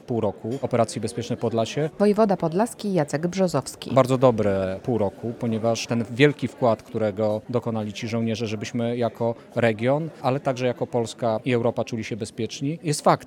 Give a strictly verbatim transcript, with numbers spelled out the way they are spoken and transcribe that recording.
pół roku operacji Bezpieczne Podlasie. Wojewoda podlaski Jacek Brzozowski. Bardzo dobre pół roku, ponieważ ten wielki wkład, którego dokonali ci żołnierze, żebyśmy jako region, ale także jako Polska i Europa czuli się bezpieczni, jest faktem.